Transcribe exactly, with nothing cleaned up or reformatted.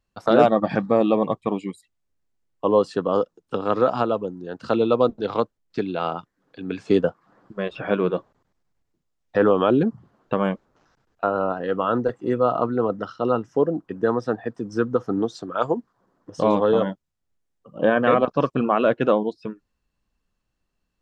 لا فاهم؟ انا بحبها اللبن اكتر وجوسي. خلاص يبقى تغرقها لبن، يعني تخلي اللبن يغطي ال- الملفيه ده. ماشي، حلو ده. حلو يا معلم. تمام. آه يبقى عندك ايه بقى قبل ما تدخلها الفرن؟ اديها مثلا حته زبده في النص معاهم، بس اه صغيره. تمام. يعني حلو. على طرف المعلقة كده او نص.